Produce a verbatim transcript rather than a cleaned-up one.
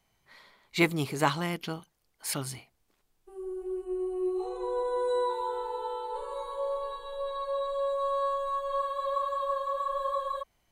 že v nich zahlédl slzy.